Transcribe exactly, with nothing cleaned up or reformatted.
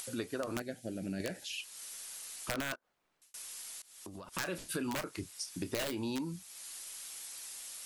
قبل كده ونجح ولا ما نجحش. فانا عارف الماركت بتاعي مين،